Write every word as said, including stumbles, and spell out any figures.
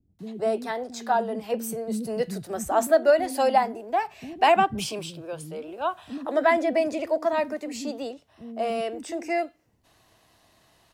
ve kendi çıkarlarının hepsinin üstünde tutması. Aslında böyle söylendiğinde berbat bir şeymiş gibi gösteriliyor. Ama bence bencillik o kadar kötü bir şey değil. E, çünkü